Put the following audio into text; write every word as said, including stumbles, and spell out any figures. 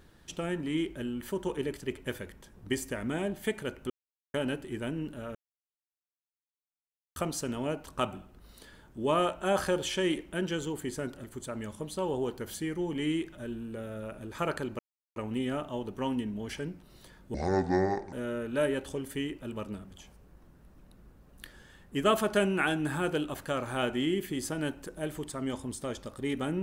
اينشتاين للفوتو إلكتريك إفكت باستعمال فكرة كانت إذن خمس سنوات قبل. وآخر شيء أنجزه في سنة ألف وتسعمئة وخمسة وهو تفسيره للحركة البراونية أو the Brownian motion، وهذا لا يدخل في البرنامج. إضافة عن هذا الأفكار هذه في سنة ألف وتسعمئة وخمسة عشر تقريبا